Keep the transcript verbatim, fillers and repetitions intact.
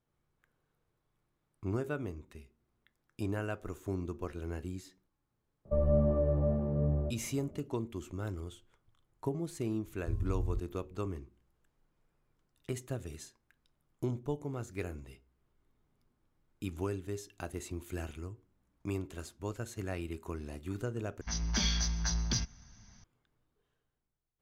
Nuevamente, inhala profundo por la nariz y siente con tus manos cómo se infla el globo de tu abdomen. Esta vez, un poco más grande. Y vuelves a desinflarlo mientras botas el aire con la ayuda de la...